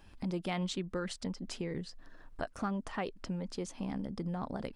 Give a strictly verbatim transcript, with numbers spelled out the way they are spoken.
And again she burst into tears, but clung tight to Mitya's hand and did not let it